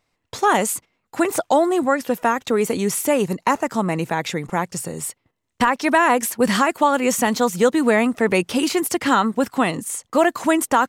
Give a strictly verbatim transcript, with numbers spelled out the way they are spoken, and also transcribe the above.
Plus, Quince only works with factories that use safe and ethical manufacturing practices. Pack your bags with high-quality essentials you'll be wearing for vacations to come with Quince. Go to quince dot